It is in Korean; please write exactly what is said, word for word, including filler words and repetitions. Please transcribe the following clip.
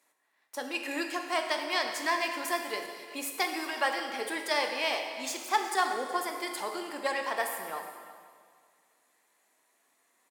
전미교육협회에 따르면 지난해 교사들은 비슷한 교육을 받은 대졸자에 비해 이십삼 점 오 퍼센트 적은 급여를 받았으며